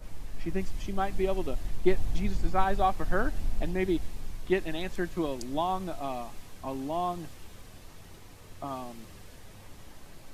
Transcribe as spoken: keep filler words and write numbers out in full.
She thinks she might be able to get Jesus' eyes off of her and maybe get an answer to a long, uh, a long, um,